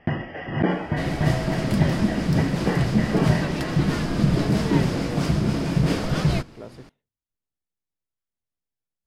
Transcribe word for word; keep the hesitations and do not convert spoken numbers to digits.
Classic.